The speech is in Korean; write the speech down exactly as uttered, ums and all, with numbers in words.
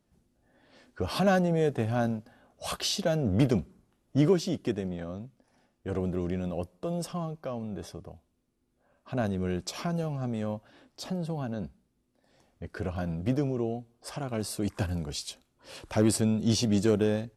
그 하나님에 대한 확실한 믿음, 이것이 있게 되면 여러분들 우리는 어떤 상황 가운데서도 하나님을 찬양하며 찬송하는 그러한 믿음으로 살아갈 수 있다는 것이죠. 다윗은 이십이 절에